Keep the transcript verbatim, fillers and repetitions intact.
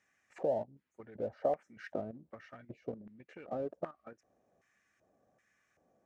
Form wurde der Scharfenstein wahrscheinlich schon im Mittelalter als